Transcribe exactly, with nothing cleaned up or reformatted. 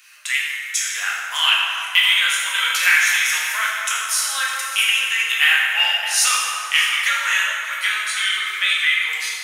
Take two down the line. If you guys want to attach these on front, don't select anything at all. So, if we go in, we go to main vehicles,